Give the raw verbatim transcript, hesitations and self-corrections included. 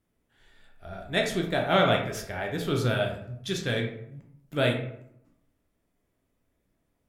Uh, next, we've got, I like this guy. This was a, just a, like,